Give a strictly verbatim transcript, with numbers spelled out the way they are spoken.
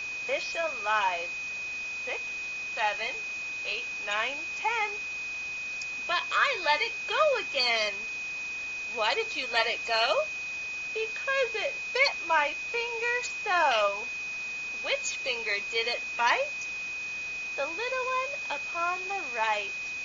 Official Live. Six, seven, eight, nine, ten. But I let it go again. Why did you let it go? Because it bit my finger so. Which finger did it bite? The little one upon the right.